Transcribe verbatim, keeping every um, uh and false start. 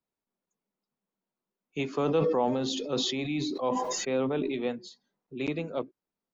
He further promised a series of farewell events leading up